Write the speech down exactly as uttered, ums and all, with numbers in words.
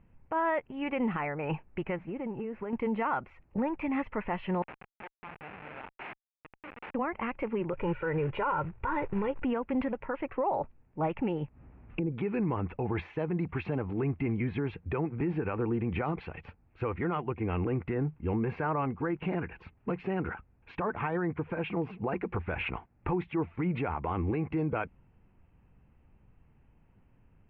But you didn't hire me because you didn't use LinkedIn Jobs. LinkedIn has professionals who aren't actively looking for a new job, but might be open to the perfect role, like me. In a given month, over seventy percent of LinkedIn users don't visit other leading job sites. So if you're not looking on LinkedIn, you'll miss out on great candidates, like Sandra. Start hiring professionals like a professional. Post your free job on LinkedIn.